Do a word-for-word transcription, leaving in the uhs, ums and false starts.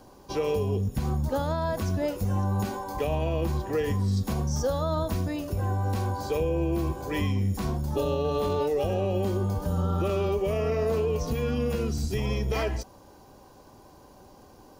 So God's grace, God's grace, so free, so free for all the world to see. That's